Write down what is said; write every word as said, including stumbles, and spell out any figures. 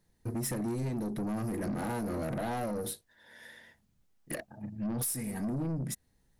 Los vi saliendo, tomados de la mano, agarrados. Ya, no sé, a mí